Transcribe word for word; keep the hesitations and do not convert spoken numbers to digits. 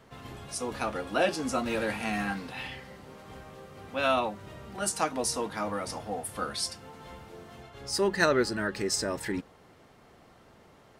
Soul Calibur Legends, on the other hand... Well, let's talk about Soul Calibur as a whole first. Soul Calibur is an arcade-style three D